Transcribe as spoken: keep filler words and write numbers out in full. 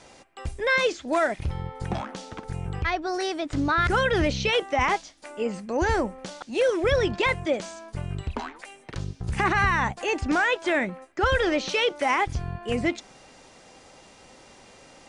Nice work. I believe it's my... Go to the shape that is blue. You really get this. Haha, it's my turn. Go to the shape that is a...